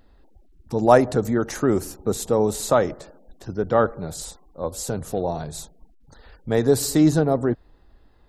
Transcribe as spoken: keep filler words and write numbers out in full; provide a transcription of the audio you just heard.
The light of your truth bestows sight to the darkness of sinful eyes. May this season of repentance